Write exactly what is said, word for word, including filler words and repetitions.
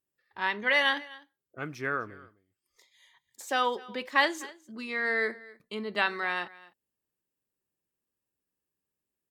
I'm Jordana. I'm Jeremy. So, because we're in Adumra